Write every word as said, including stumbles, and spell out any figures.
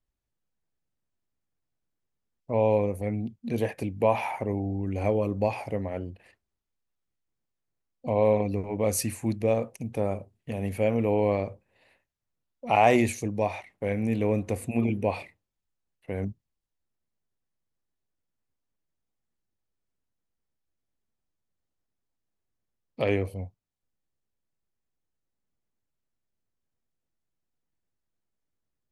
اه فاهم، ريحة البحر والهواء البحر مع ال... اه اللي هو بقى سي فود بقى انت، يعني فاهم اللي هو عايش في البحر، فاهمني اللي هو انت في مود البحر. فاهم. ايوه فاهم.